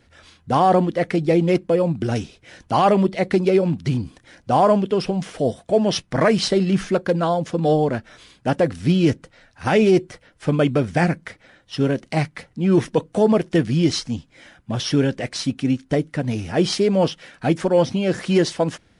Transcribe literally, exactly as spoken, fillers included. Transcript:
Daarom moet ek en jy net by hom bly. Daarom moet ek en jy hom dien. Daarom moet ons hom volg. Kom ons prys sy lieflike naam vanmôre, dat ek weet, hy het vir my bewerk, sodat ek nie hoef bekommerd te wees nie, maar sodat ek sekuriteit kan hê. Hy sê mos, hy het vir ons nie 'n gees van